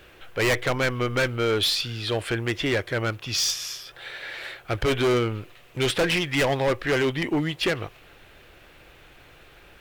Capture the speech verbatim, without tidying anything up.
Ben, il y a quand même, même euh, s'ils ont fait le métier, il y a quand même un petit, un peu de nostalgie de dire on aurait pu aller au, au huitième.